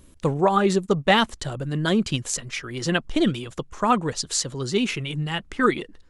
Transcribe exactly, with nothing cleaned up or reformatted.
The rise of the bathtub in the nineteenth century is an epitome of the progress of civilization in that period.